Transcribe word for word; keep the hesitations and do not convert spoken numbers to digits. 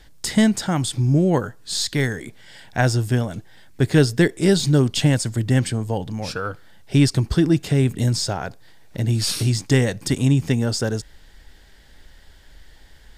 ten times more scary as a villain because there is no chance of redemption with Voldemort. Sure. He is completely caved inside and he's he's dead to anything else that is.